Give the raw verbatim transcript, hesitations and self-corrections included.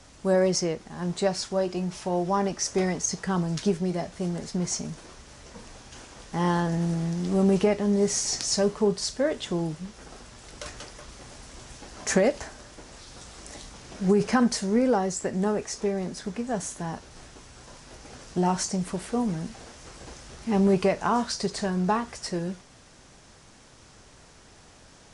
Where is it? I'm just waiting for one experience to come and give me that thing that's missing. And when we get on this so-called spiritual trip, we come to realize that no experience will give us that lasting fulfillment. And we get asked to turn back to